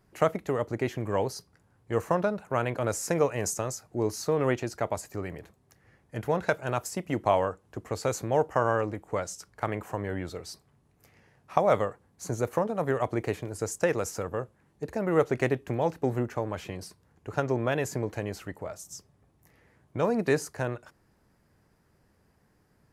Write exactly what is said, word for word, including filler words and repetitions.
traffic to your application grows, your frontend running on a single instance will soon reach its capacity limit. It won't have enough C P U power to process more parallel requests coming from your users. However, since the frontend of your application is a stateless server, it can be replicated to multiple virtual machines to handle many simultaneous requests. Knowing this can